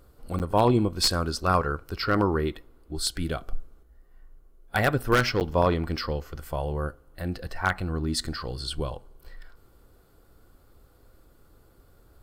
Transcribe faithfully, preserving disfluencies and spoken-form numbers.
When the volume of the sound is louder, the tremor rate will speed up. I have a threshold volume control for the follower and attack and release controls as well.